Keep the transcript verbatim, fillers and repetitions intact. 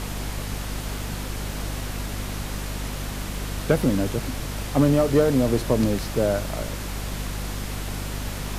Definitely no different. I mean, the, the only obvious problem is that